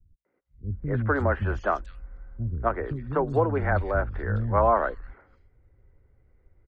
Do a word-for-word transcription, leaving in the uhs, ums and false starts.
it's pretty much just done. Okay, so what do we have left here? Well, all right.